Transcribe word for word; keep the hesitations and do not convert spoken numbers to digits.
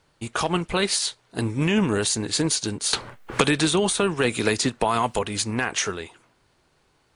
commonplace and numerous in its incidence, but it is also regulated by our bodies naturally.